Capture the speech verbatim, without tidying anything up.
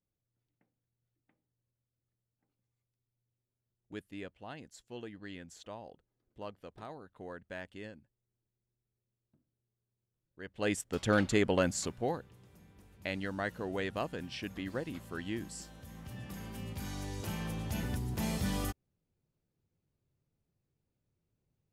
With the appliance fully reinstalled, plug the power cord back in. Replace the turntable and support, and your microwave oven should be ready for use.